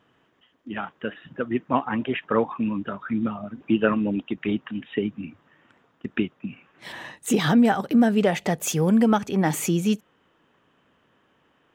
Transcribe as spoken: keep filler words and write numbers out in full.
ja, das, da wird man angesprochen und auch immer wiederum um Gebet und Segen gebeten. Sie haben ja auch immer wieder Stationen gemacht in Assisi.